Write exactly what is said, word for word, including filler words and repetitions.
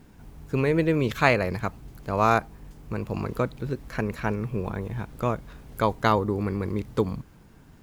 คือไม่ไม่ได้มีไข้อะไรนะครับแต่ว่ามันผมมันก็รู้สึกคันๆหัวอย่างเงี้ยครับก็เกาๆดูมันเหมือนมีตุ่ม